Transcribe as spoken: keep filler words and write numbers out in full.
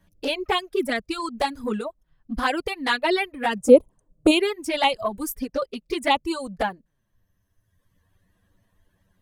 এনটাঙ্কি জাতীয় উদ্যান হল ভারতের নাগাল্যান্ড রাজ্যের পেরেন জেলায় অবস্থিত একটি জাতীয় উদ্যান।